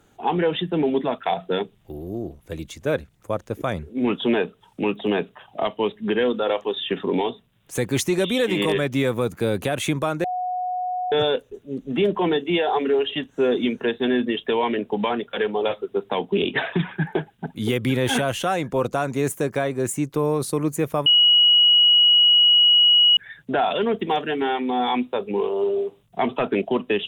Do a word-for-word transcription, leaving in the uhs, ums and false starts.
am reușit să mă mut la casă. Uh, felicitări! Foarte fain! Mulțumesc! Mulțumesc! A fost greu, dar a fost și frumos. Se câștigă bine și... din comedie, văd că chiar și în pandemie. Din comedie am reușit să impresionez niște oameni cu bani care mă lasă să stau cu ei. E bine și așa, important este că ai găsit o soluție favorabilă. Da, în ultima vreme am, am, stat, mă, am stat în curte și